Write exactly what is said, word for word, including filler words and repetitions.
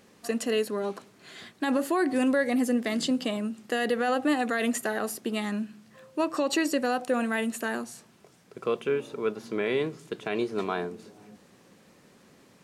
in today's world. Now, before Gutenberg and his invention came, the development of writing styles began. What cultures developed their own writing styles? The cultures were the Sumerians, the Chinese, and the Mayans.